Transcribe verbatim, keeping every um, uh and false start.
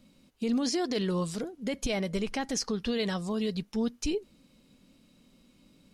Il Museo del Louvre detiene delicate sculture in avorio di putti